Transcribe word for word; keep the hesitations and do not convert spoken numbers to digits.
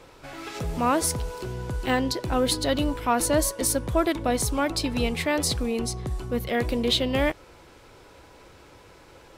Mosque, and our studying process is supported by smart T V and trans screens with air conditioner